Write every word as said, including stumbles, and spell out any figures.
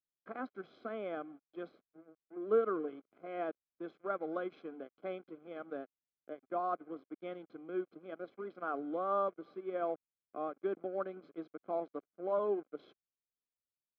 Pastor Sam just literally had this revelation that came to him that, that God was beginning to move to him. That's the reason I love the C L uh, Good Mornings, is because the flow of the